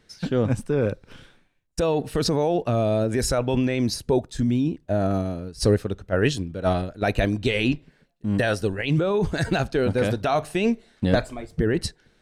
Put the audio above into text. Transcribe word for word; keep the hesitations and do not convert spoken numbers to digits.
Sure. Let's do it. So first of all, uh, this album name spoke to me. Uh, sorry for the comparison, but uh, like I'm gay, mm. there's the rainbow, and after okay. there's the dark thing. Yeah. That's my spirit.